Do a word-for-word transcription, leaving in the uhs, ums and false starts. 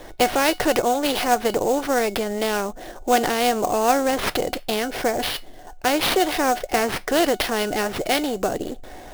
If I could only have it over again now, when I am all rested and fresh, I should have as good a time as anybody.